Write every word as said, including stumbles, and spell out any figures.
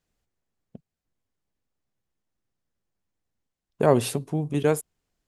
Ya işte bu biraz